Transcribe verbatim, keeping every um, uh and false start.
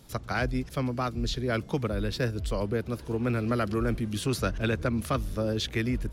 سق عادي. فما بعض المشاريع الكبرى اللي شهدت صعوبات، نذكر منها الملعب الأولمبي بسوسة اللي تم فض إشكالية